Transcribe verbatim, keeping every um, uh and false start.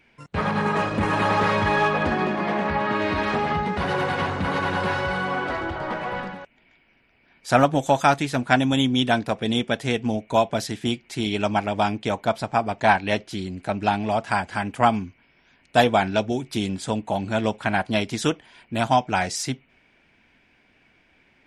สำหรับหัวข้อข่าวที่สําคัญในมื้อนี้มีดังต่อไปนี้ประเทศหมู่เกาะแปซิฟิกที่ระมัดระวังเกี่ยวกับสภาพอากาศและจีนกําลังรอท่าทานทรัมป์ไต้หวันระบุจีนส่งกองเรือรบขนาดใหญ่ที่สุดในรอบหลายสิบ